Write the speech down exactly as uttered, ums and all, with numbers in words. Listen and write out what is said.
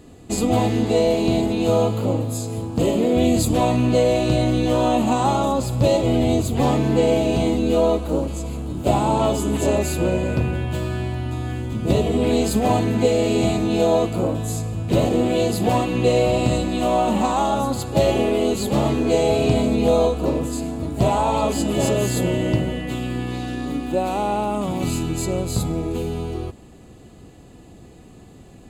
One day in your courts, better is one day in your house, better is one day in your courts than thousands elsewhere. Better is one day in your courts, better is one day in your house, better is one day in your courts than thousands elsewhere, than thousands elsewhere.